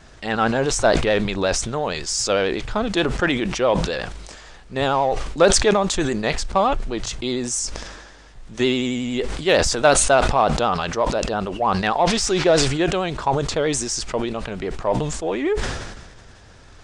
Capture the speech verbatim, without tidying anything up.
and I noticed that gave me less noise, so it kind of did a pretty good job there. Now let's get on to the next part, which is the yeah so that's that part done. I dropped that down to one. Now obviously guys, if you're doing commentaries, this is probably not going to be a problem for you.